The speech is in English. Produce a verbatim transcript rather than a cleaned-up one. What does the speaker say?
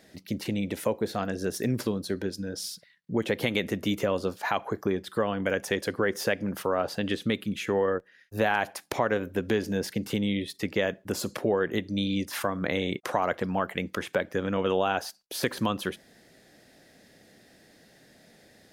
continuing to focus on is this influencer business, which I can't get into details of how quickly it's growing, but I'd say it's a great segment for us, and just making sure that part of the business continues to get the support it needs from a product and marketing perspective. And over the last six months or